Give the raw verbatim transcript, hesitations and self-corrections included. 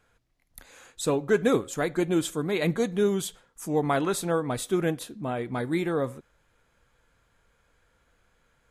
So good news, right? Good news for me and good news for my listener, my student, my, my reader of